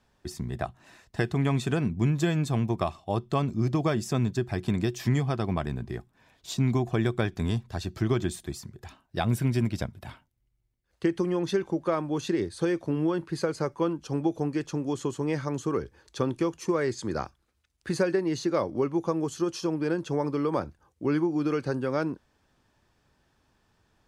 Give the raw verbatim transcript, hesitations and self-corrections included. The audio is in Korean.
있습니다. 대통령실은 문재인 정부가 어떤 의도가 있었는지 밝히는 게 중요하다고 말했는데요. 신구 권력 갈등이 다시 불거질 수도 있습니다. 양승진 기자입니다. 대통령실 국가안보실이 서해 공무원 피살 사건 정보공개 청구 소송의 항소를 전격 취하했습니다. 피살된 이 씨가 월북한 것으로 추정되는 정황들로만 월북 의도를 단정한